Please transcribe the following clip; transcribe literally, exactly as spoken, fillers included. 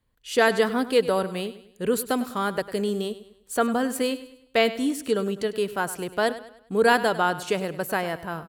شاہجہاں کے دور میں رستم خاں دکنی نے سنبھل سے پینتیس کلومیٹر کے فاصلے پر مرادآباد شہر بسایا تھا ۔